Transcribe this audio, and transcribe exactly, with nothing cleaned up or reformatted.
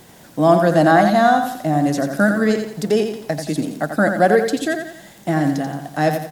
longer than I have, and is our current re- debate, excuse me, our current rhetoric teacher. And uh, I've